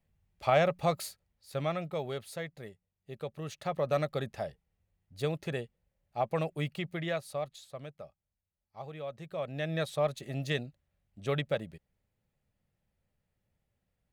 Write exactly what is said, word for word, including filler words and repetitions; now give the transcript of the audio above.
Firefox ସେମାନଙ୍କ ୱେବସାଇଟ୍‌ରେ ଏକ ପୃଷ୍ଠା ପ୍ରଦାନ କରିଥାଏ ଯେଉଁଥିରେ ଆପଣ ୱିକିପିଡ଼ିଆ ସର୍ଚ୍ଚ ସମେତ ଆହୁରି ଅଧିକ ଅନ୍ୟାନ୍ୟ ସର୍ଚ୍ଚ ଇଞ୍ଜିନ୍ ଯୋଡ଼ିପାରିବେ ।